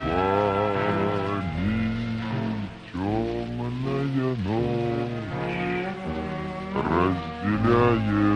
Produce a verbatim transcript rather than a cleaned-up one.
Темная ночь разделяет